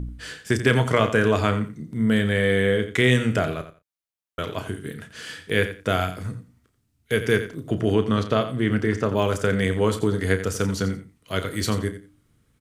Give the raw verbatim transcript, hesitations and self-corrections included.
Siis demokraateillahan menee kentällä todella hyvin, että et, et, kun puhut noista viime tiistain vaaleista, niin niihin voisi kuitenkin heittää semmoisen aika isonkin